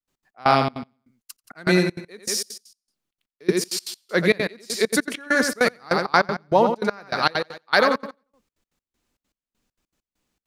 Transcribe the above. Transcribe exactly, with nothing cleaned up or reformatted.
Um, I mean, it's it's again, it's, it's a curious thing. I, I won't deny that. I I don't